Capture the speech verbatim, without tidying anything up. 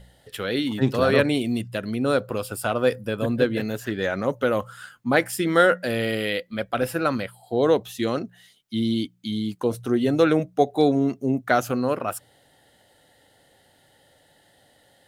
hecho, ¿eh? Y sí, todavía claro. ni, ni termino de procesar de, de dónde viene esa idea, ¿no? Pero Mike Zimmer eh, me parece la mejor opción y, y construyéndole un poco un, un caso, ¿no? Ras-